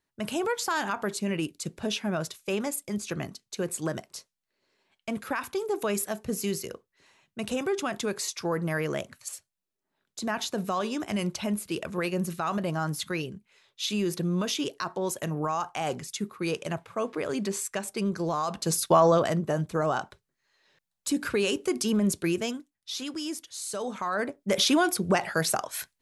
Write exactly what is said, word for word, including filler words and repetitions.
McCambridge saw an opportunity to push her most famous instrument to its limit. In crafting the voice of Pazuzu, McCambridge went to extraordinary lengths. To match the volume and intensity of Reagan's vomiting on screen, she used mushy apples and raw eggs to create an appropriately disgusting glob to swallow and then throw up. To create the demon's breathing, she wheezed so hard that she once wet herself.